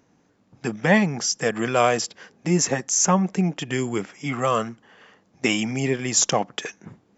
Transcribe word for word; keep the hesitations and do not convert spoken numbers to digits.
The banks that realized this had something to do with Iran, they immediately stopped it.